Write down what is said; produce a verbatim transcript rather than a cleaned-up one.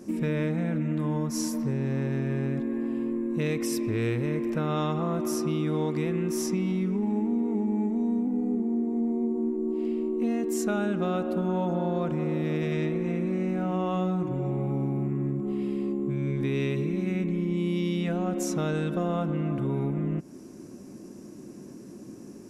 Fer noster expectatio gentium et Salvatore aurum veniat salvandum.